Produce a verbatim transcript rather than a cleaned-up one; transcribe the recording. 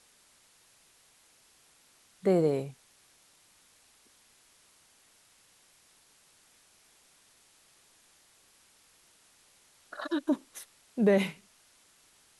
네네. 네.